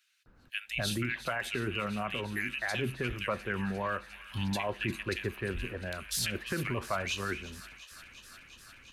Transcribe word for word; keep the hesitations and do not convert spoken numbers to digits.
And these factors are not only additive, but they're more multiplicative in a, in a simplified version.